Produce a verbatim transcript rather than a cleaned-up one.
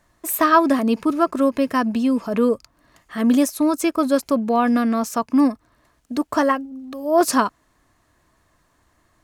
सावधानीपूर्वक रोपेका बिउहरू हामीले सोचेको जस्तो बढ्न नसक्नु दुःखलाग्दो छ।